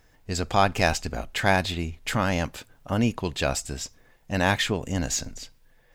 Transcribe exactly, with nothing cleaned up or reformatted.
is a podcast about tragedy, triumph, unequal justice, and actual innocence.